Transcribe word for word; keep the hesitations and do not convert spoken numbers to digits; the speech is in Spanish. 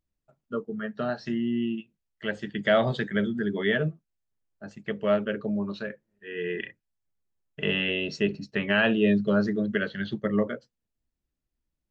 documentos así clasificados o secretos del gobierno, así que puedas ver como, no sé, eh, eh, si existen aliens, cosas así, conspiraciones súper locas.